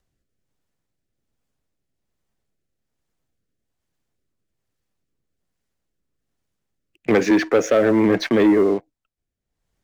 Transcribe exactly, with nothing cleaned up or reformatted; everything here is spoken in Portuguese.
Mas ias passar momentos meio